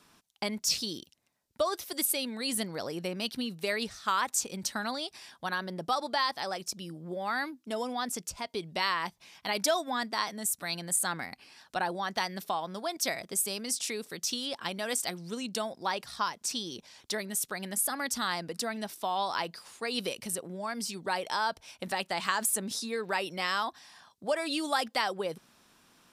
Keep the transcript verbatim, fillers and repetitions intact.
and tea. Both for the same reason, really. They make me very hot internally. When I'm in the bubble bath, I like to be warm. No one wants a tepid bath, and I don't want that in the spring and the summer. But I want that in the fall and the winter. The same is true for tea. I noticed I really don't like hot tea during the spring and the summertime, but during the fall, I crave it because it warms you right up. In fact, I have some here right now. What are you like that with?